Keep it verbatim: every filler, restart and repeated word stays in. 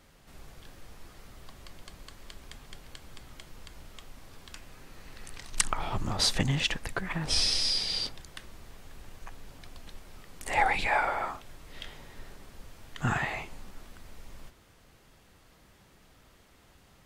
Almost finished with the grass. There we go. My